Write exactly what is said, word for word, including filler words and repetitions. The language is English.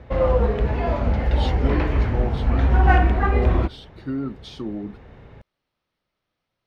Strange horseman, this curved sword